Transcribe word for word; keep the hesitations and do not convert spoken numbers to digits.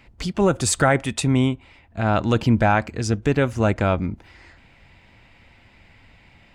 People have described it to me, uh, looking back, as a bit of like um,